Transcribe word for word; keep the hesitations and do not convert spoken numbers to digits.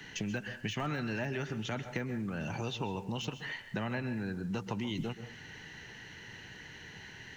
مش ده مش معنى ان الاهلي واخد مش عارف كام احداشر ولا اتناشر ده معناه ان ده طبيعي. ده